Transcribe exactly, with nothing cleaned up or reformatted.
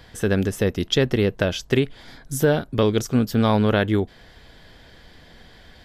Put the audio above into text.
седемдесет и четири, етаж три за Българско национално радио.